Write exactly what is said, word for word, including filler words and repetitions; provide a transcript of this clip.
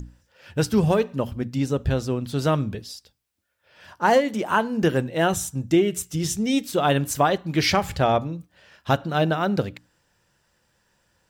dass du heute noch mit dieser Person zusammen bist. All die anderen ersten Dates, die es nie zu einem zweiten geschafft haben, hatten eine andere.